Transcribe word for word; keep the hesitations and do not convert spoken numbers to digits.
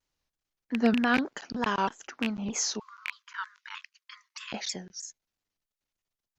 The monk laughed when he saw me come back in tatters.